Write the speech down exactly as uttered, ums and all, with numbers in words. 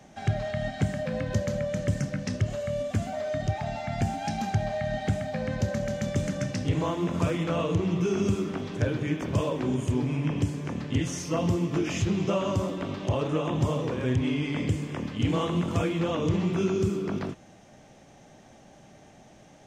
İman kaynağındır tevhid havuzum, İslam'ın dışında arama beni. İman kaynağındır